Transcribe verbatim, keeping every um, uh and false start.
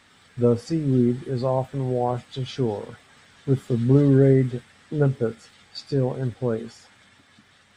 The seaweed is often washed ashore, with the blue-rayed limpet still in place.